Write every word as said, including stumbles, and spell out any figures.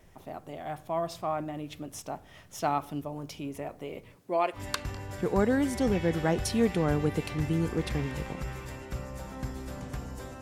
out there, our forest fire management sta- staff and volunteers out there. Right. Your order is delivered right to your door with a convenient return label.